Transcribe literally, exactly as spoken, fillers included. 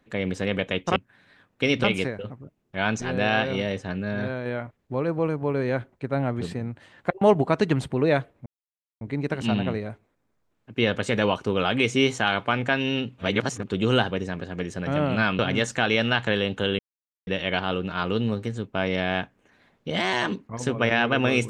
kayak misalnya B T C. Trans Mungkin itu ya ya? gitu. Apa? Trans Ya, ada, ya, ya. ya di sana. Ya, ya. Boleh, boleh, boleh ya. Kita Tuh. ngabisin. Kan mall buka tuh jam sepuluh ya. Mungkin kita ke sana kali Mm. ya. Tapi ya pasti ada waktu lagi sih. Sarapan kan aja pas jam tujuh lah berarti sampai sampai di sana jam Ah, enam. Tuh aja ah. sekalian lah keliling-keliling daerah alun-alun mungkin supaya ya Oh, boleh, supaya apa boleh, boleh, boleh.